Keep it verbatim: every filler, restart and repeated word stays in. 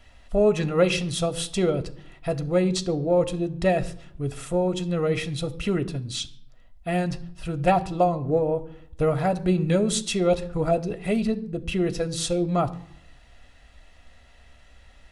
Four generations of Stuart had waged the war to the death with four generations of Puritans, and through that long war there had been no Stuart who had hated the Puritans so much.